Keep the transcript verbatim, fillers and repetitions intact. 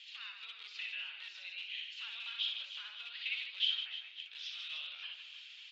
فرزاد حسین رمضانی. سلام من شما فرزاد، خیلی خوش آمدید. بسم الله الرحمن